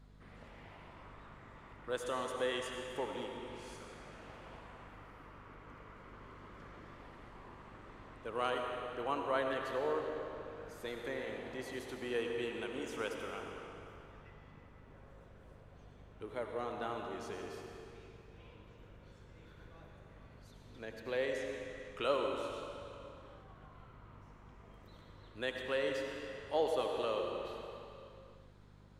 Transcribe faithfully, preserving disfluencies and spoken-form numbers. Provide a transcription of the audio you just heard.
Restaurant space for leaves. The right, the one right next door, same thing. This used to be a Vietnamese restaurant. Look how run down this is. Next place, closed. Next place, also closed.